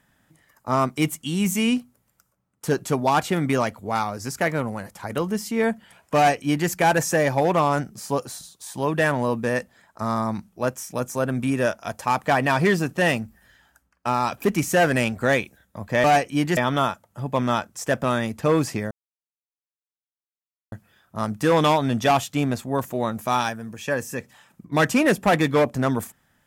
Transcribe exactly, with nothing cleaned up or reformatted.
Um, it's easy to to watch him and be like, wow, is this guy going to win a title this year? But you just got to say, hold on, slow, slow down a little bit. Um, let's let's let him beat a, a top guy. Now, here's the thing. Uh, fifty-seven ain't great, okay? But you just, I'm not, I hope I'm not stepping on any toes here. Um, Dylan Alton and Josh Demas were four and five, and Brechetta six. Martinez probably could go up to number four.